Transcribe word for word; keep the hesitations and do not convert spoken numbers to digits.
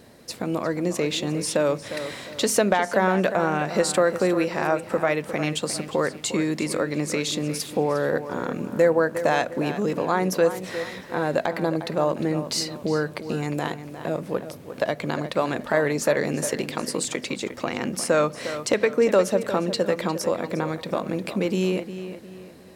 from the organization. So just some background, uh, historically we have provided financial support to these organizations for um, their work that we believe aligns with uh, the economic development work and that of what the economic development priorities that are in the City Council strategic plan. So typically those have come to the Council Economic Development Committee